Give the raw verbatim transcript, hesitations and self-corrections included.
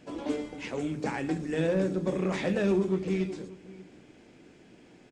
حومت على البلاد بالرحلة وبكيت